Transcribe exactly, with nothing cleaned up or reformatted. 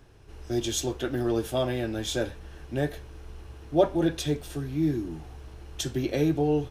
They just looked at me really funny and they said, "Nick, what would it take for you to be able